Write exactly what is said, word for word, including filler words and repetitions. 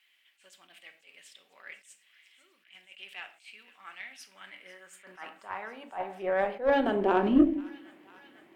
This was one of their biggest awards. And they gave out two honors. One is The Night Diary by Veera Hiranandani.